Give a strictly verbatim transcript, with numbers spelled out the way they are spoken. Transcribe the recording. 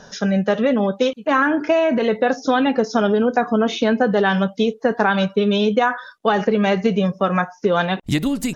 sono intervenuti e anche delle persone che sono venute a conoscenza della notizia tramite i media o altri mezzi di informazione. Gli adulti